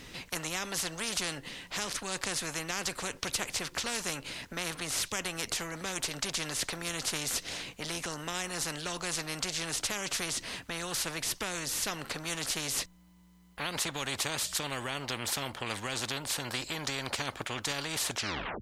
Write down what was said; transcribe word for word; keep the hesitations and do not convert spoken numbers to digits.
In the Amazon region, health workers with inadequate protective clothing may have been spreading it to remote indigenous communities. Illegal miners and loggers in indigenous territories may also have exposed some communities. Antibody tests on a random sample of residents in the Indian capital Delhi suggest